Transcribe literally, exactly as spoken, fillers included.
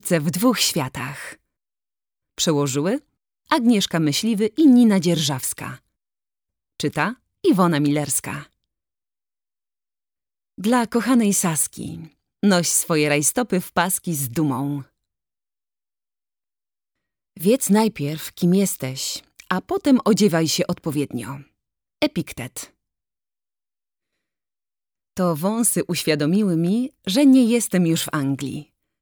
w dwóch światach. Przełożyły Agnieszka Myśliwy i Nina Dzierżawska. Czyta Iwona Milerska. Dla kochanej Saski. Noś swoje rajstopy w paski z dumą. Wiedz najpierw, kim jesteś, a potem odziewaj się odpowiednio. Epiktet. To wąsy uświadomiły mi, że nie jestem już w Anglii.